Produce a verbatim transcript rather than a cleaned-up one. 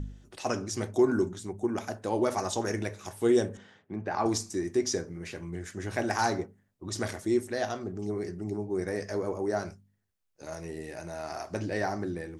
بتحرك جسمك كله، جسمك كله حتى هو واقف على صابع رجلك حرفيا، ان انت عاوز ت- تكسب، مش مش مش مخلي حاجه، وجسمك خفيف. لا يا عم، البينج البينج بونج رايق قوي قوي قوي يعني. يعني انا بدل اي عامل